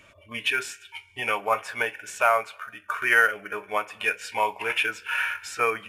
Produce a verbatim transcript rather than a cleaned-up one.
We just, you know, want to make the sounds pretty clear, and we don't want to get small glitches. So you